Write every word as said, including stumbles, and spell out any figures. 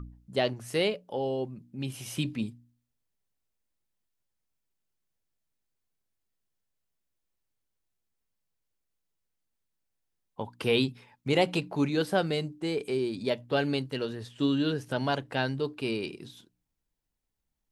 Yangtze o Mississippi. Ok, mira que curiosamente eh, y actualmente los estudios están marcando que